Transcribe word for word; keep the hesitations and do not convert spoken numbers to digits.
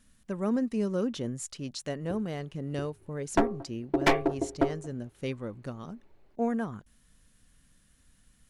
The Roman theologians teach that no man can know for a certainty whether he stands in the favor of God or not.